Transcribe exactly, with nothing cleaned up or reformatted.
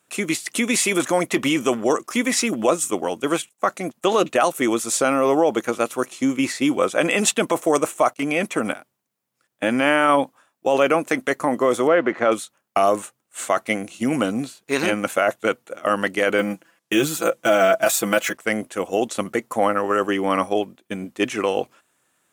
Q V C, Q V C was going to be the world. Q V C was the world. There was fucking Philadelphia was the center of the world because that's where Q V C was, an instant before the fucking internet. And now, well, I don't think Bitcoin goes away because of fucking humans mm-hmm. and the fact that Armageddon is a, a asymmetric thing to hold some Bitcoin or whatever you want to hold in digital.